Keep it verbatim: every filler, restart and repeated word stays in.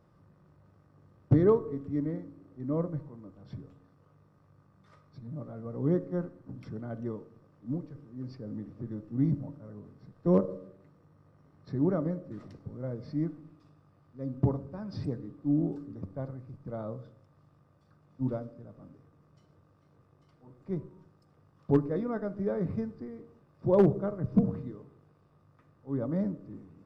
pero que tiene enormes connotaciones. Señor Álvaro Becker, funcionario de mucha experiencia del Ministerio de Turismo a cargo del sector, seguramente les podrá decir la importancia que tuvo el estar registrados durante la pandemia. ¿Por qué? Porque hay una cantidad de gente que fue a buscar refugio, obviamente,